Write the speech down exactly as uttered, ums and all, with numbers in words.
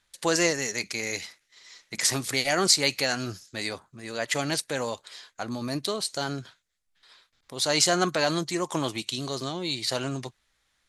después de, de- de que, de que se enfriaron, sí ahí quedan medio, medio gachones, pero al momento están, pues ahí se andan pegando un tiro con los vikingos, ¿no? Y salen un poco.